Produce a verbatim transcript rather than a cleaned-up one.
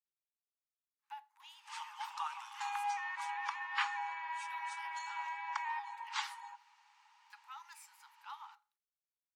The promises of God